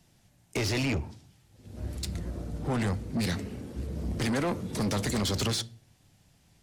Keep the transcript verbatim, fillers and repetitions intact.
ese lío? Julio, mira, primero contarte que nosotros